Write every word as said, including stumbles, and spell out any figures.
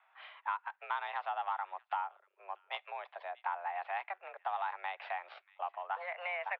Ja mä en ole ihan sata varma, mutta, mutta muistaisin, että tälleen. Ja se ehkä niin kuin, tavallaan ihan make sense lopulta. Ja, niin, se